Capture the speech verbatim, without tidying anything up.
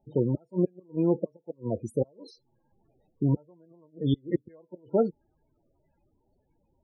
pues más o menos lo mismo pasa con los magistrados y más o menos lo, y, y peor con los jueces.